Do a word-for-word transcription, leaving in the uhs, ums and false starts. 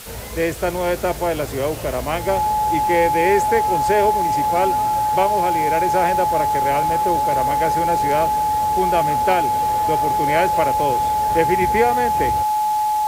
de esta nueva etapa de la ciudad de Bucaramanga y que de este Consejo Municipal vamos a liderar esa agenda para que realmente Bucaramanga sea una ciudad fundamental de oportunidades para todos. Definitivamente.